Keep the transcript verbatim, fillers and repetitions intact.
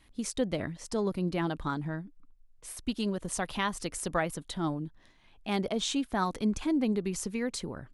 He stood there, still looking down upon her, speaking with a sarcastic, subrisive tone, and, as she felt, intending to be severe to her.